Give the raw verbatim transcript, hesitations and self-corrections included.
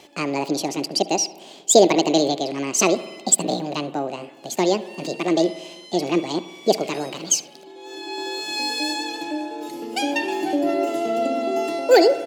amb la definició dels grans conceptes. Si ell em permet, també li diré que és un home savi, és també un gran pou de, de història. En fi, parlar amb ell és un gran plaer i escoltar-lo encara més. Un